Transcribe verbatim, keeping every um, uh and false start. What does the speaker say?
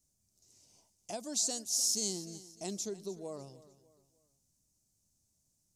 Ever since sin entered the world,